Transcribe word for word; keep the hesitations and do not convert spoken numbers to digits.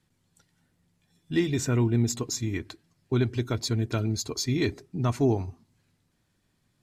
Lili saruli mistoqsijiet u l-implikazzjoni tal-mistoqsijiet nafuhom.